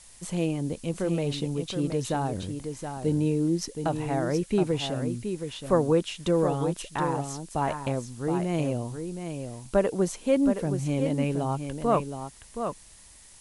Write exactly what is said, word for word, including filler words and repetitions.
hand the information which he desired, the news of Harry Feversham, for which Durrance asked by every mail, but it was hidden from him in a locked book.